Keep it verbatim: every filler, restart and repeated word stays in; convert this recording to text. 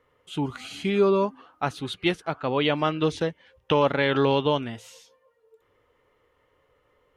surgido a sus pies acabó llamándose Torrelodones.